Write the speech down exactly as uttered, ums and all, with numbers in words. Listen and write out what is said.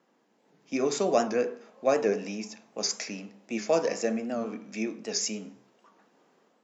He also wondered why the lift was clean before the examiner viewed the scene.